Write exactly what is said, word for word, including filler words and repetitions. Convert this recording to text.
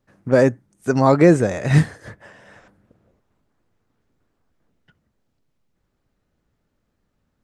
بقت معجزة يعني.